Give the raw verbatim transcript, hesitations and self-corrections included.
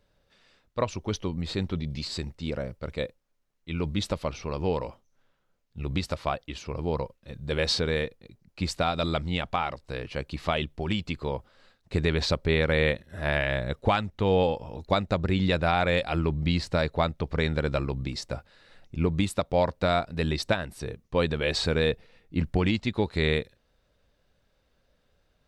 Però su questo mi sento di dissentire, perché il lobbista fa il suo lavoro, il lobbista fa il suo lavoro, deve essere chi sta dalla mia parte, cioè chi fa il politico, che deve sapere eh, quanto, quanta briglia dare al lobbista e quanto prendere dal lobbista. Il lobbista porta delle istanze, poi deve essere il politico che